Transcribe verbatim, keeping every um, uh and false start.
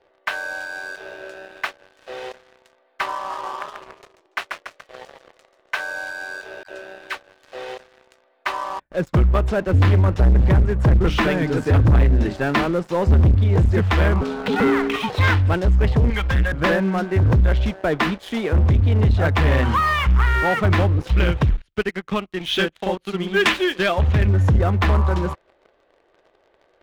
Es wird mal Zeit, dass jemand deine Fernsehzeit beschränkt. Ist ja peinlich, denn alles außer Niki ist dir fremd. Man ist recht ungebildet, wenn man den Unterschied bei Vici und Wiki nicht erkennt. Brauch ein Bombensplit, bitte gekonnt den Shit, V zu mir, der auf Hennessy am Kontern ist.